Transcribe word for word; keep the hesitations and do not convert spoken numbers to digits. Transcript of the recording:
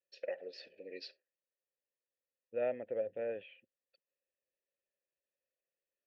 بصراحة لسه في المدرسة. لا ما تابعتهاش.